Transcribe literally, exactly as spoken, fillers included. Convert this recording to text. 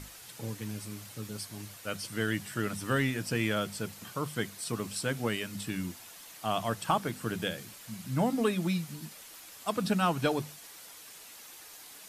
organism for this one. That's very true, and it's very it's a uh, it's a perfect sort of segue into uh, our topic for today. Normally, we up until now have dealt with